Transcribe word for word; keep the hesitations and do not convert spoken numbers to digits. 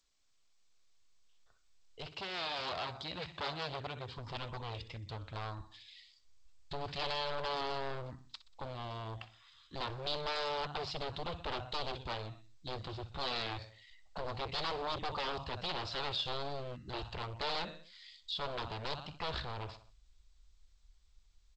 Es que aquí en España yo creo que funciona un poco distinto, en plan, tú tienes una, como las mismas asignaturas para todo el país. Y entonces pues como que tienes muy pocas optativas, ¿sabes? Son las troncal, son matemáticas, geografía